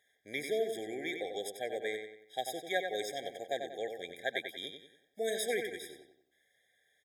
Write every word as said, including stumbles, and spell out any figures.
নিজৰ জৰুৰী অৱস্থাৰ বাবে সাঁচতীয়া পইচা নথকা লোকৰ সংখ্যা দেখি মই আচৰিত হৈছোঁ।